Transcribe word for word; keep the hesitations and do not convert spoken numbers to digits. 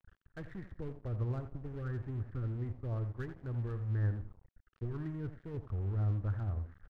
As she spoke, by the light of the rising sun, we saw a great number of men forming a circle round the house.